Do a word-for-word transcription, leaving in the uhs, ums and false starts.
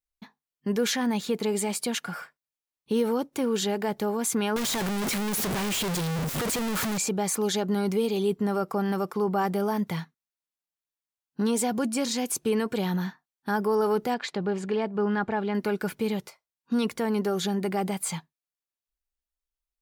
душа на хитрых застежках. И вот ты уже готова смело шагнуть в наступающий день, потянув на себя служебную дверь элитного конного клуба «Аделанта». Не забудь держать спину прямо, а голову так, чтобы взгляд был направлен только вперед. Никто не должен догадаться.